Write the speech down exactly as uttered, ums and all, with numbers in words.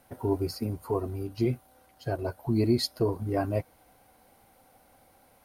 ne povis informiĝi, ĉar la kuiristo ja ne